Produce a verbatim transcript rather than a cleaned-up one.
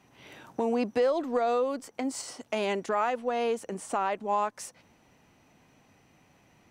When we build roads and, and driveways and sidewalks,